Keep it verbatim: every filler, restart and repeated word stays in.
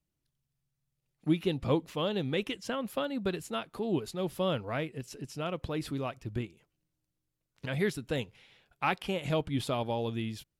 We can poke fun and make it sound funny, but it's not cool. It's no fun, right? It's it's not a place we like to be. Now, here's the thing. I can't help you solve all of these